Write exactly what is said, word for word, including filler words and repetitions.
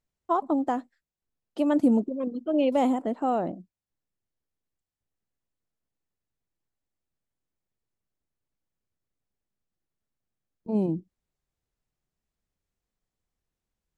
Hot không ta? Kim Anh thì một Kim Anh có nghe bài hát đấy thôi. Ừ.